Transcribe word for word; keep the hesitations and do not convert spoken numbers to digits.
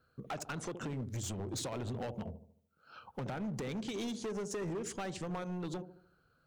als Antwort kriegen, wieso, ist doch alles in Ordnung. Und dann denke ich, ist es sehr hilfreich, wenn man so